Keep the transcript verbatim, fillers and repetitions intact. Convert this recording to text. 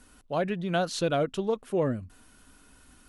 Why did you not set out to look for him?